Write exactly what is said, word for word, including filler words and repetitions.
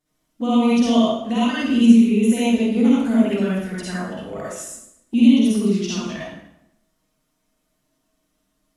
Well, Rachel, that might be easy for you to say, but you're not currently going through a terrible divorce. You didn't just lose your children.